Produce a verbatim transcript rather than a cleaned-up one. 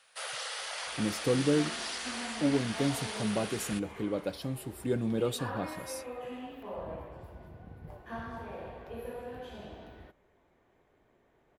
En Stolberg hubo intensos combates en los que el batallón sufrió numerosas bajas.